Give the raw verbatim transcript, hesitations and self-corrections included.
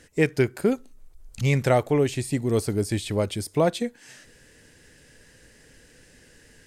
et cetera. Intră acolo și sigur o să găsești ceva ce-ți place.